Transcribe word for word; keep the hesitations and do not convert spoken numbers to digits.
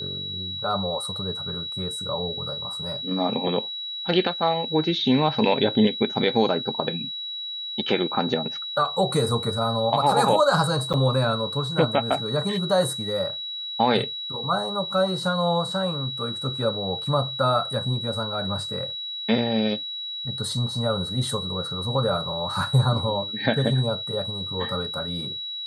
がもう外で食べるケースが多くございますね。なるほど。萩田さんご自身はその焼肉食べ放題とかでもいける感じなんですか？あ、OK です、OK です。あの、まあ、食べ放題はさすがにちょっともうね、あの、年なんでもいいですけど、焼肉大好きで、はい。前の会社の社員と行くときはもう決まった焼肉屋さんがありまして、ええっと、新地にあるんですけど、一升ってとこですけど、そこであの、はい、あの、定期的にやって焼肉を食べたり、